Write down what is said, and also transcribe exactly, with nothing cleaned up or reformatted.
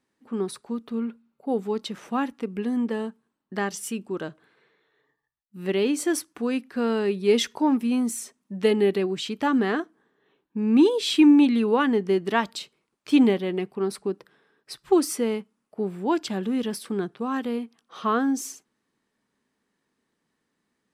cunoscutul cu o voce foarte blândă, dar sigură. Vrei să spui că ești convins de nereușita mea? Mii și milioane de draci, tinere necunoscut, spuse cu vocea lui răsunătoare Hans